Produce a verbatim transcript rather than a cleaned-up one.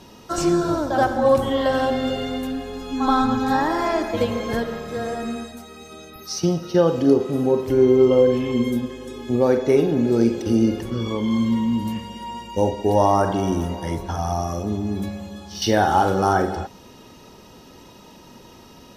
Chưa gặp một lần mà ngái tình thật gần. Xin cho được một lần gọi tên người thì thầm, có qua đi ngày tháng trả lại.